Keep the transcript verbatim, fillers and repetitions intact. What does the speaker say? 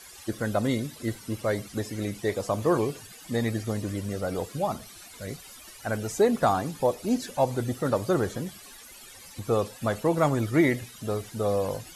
different dummy, if, if I basically take a sum total, then it is going to give me a value of one, right? And at the same time, for each of the different observations, the my program will read the, the